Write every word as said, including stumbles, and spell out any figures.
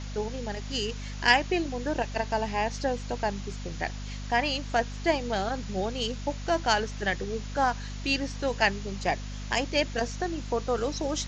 ధోని మనకి ఐపీఎల్ ముందు రకరకాల హెయిర్ స్టైల్స్‌తో కనిపిస్తుంటాడు. కానీ ఫస్ట్ టైమ్ ధోని హుక్కా కాలుస్తున్నట్టు, హుక్కా పీలుస్తూ కనిపించాడు. అయితే ప్రస్తుతం ఈ ఫోటోలో సోషల్